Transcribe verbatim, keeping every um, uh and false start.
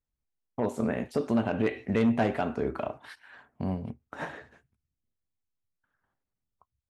そうですね。ちょっとなんかれ連帯感というか、うん。